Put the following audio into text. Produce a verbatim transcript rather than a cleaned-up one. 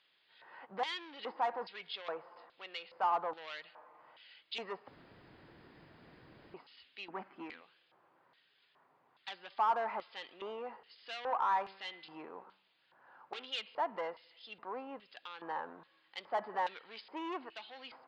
Then the disciples rejoiced when they saw the Lord. Jesus, peace be with you. As the Father has sent me, so I send you. When he had said this, he breathed on them and said to them, Receive the Holy